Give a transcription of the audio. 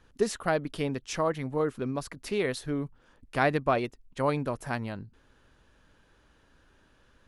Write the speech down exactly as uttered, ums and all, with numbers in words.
This cry became the charging word for the musketeers who, guided by it, joined D'Artagnan.